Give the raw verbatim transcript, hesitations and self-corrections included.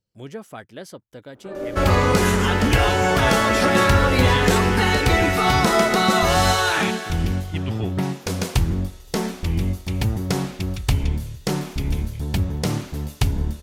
म्हज्या फाटल्या सप्तकाची